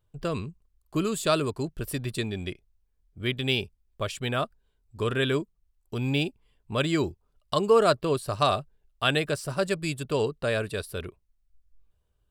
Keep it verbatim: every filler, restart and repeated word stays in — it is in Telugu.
తం కులు శాలువకు ప్రసిద్ధి చెందింది, వీటిని పష్మినా, గొర్రెలు, ఉన్ని మరియు అంగోరాతో సహా అనేక సహజ పీచుతో తయారు చేస్తారు.